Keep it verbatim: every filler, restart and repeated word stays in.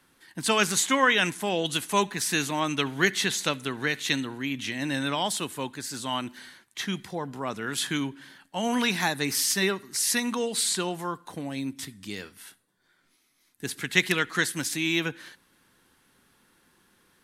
And so as the story unfolds, it focuses on the richest of the rich in the region, and it also focuses on two poor brothers who only have a single silver coin to give. This particular Christmas Eve,